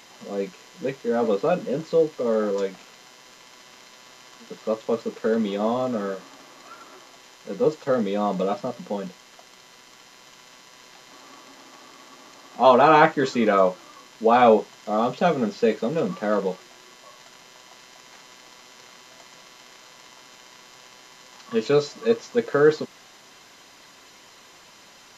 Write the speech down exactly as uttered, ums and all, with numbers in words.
Like, lick your elbow. Is that an insult, or like, is that supposed to turn me on, or? It does turn me on, but that's not the point. Oh, that accuracy though. Wow. Uh, I'm seven and six. I'm doing terrible. It's just, it's the curse of